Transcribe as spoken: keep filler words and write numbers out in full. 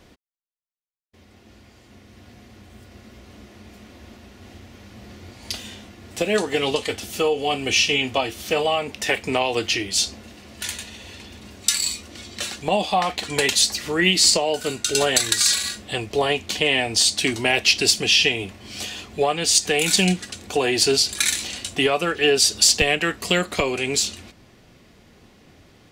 Today we're going to look at the Fill One machine by Philon Technologies. Mohawk makes three solvent blends and blank cans to match this machine. One is stains and glazes, the other is standard clear coatings,